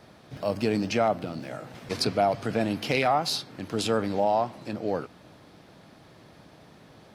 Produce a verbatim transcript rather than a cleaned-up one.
of getting the job done there. It's about preventing chaos and preserving law and order.